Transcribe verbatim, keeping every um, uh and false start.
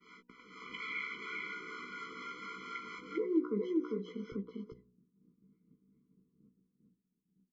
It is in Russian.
Я не хочу больше шутить.